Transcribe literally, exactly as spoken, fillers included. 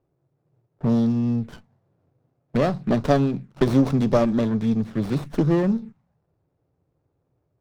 Und ja, man kann versuchen, die beiden Melodien für sich zu hören.